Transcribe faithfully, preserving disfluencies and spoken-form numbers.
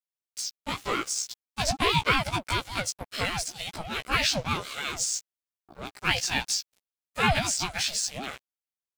But first, let's read over the government's proposed legal migration bill first. We'll read it. Prime Minister Rishi Sunak